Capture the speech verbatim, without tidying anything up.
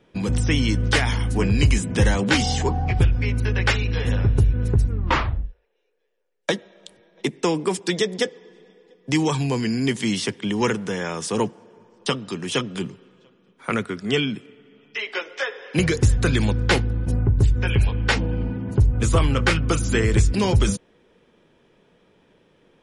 بتصيد كح والنقز دراويش وقف البيت ده دقيقة يا أي اتوقفت جد جد دي وهمة مني في شكل وردة يا صرب شغلوا شغلوا حنكك نيلي نيجا استلم الطب نظامنا بالبزير سنوبز